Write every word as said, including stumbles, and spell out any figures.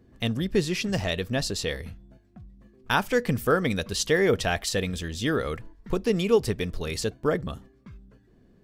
and reposition the head if necessary. After confirming that the stereotax settings are zeroed, put the needle tip in place at bregma.